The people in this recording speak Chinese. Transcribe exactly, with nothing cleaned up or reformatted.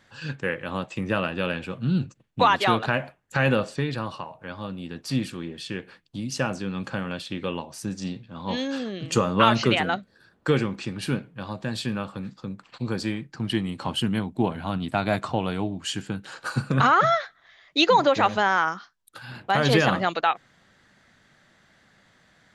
对，然后停下来，教练说：“嗯，你的车挂掉了。开开的非常好，然后你的技术也是一下子就能看出来是一个老司机，然后嗯，转二弯各种十年了。各种平顺，然后但是呢，很很很可惜，同学你考试没有过，然后你大概扣了有五十分。啊，一共多少对，分啊？完全他是这样，想象不到。